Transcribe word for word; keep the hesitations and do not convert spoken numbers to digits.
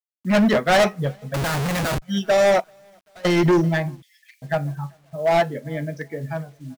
งั้นเดี๋ยวก็เดี๋ยวผมไปตามให้นะครับพี่ก็ไปดูงานกันนะครับเพราะว่าเดี๋ยวไม่งั้นมันจะเกินห้านาที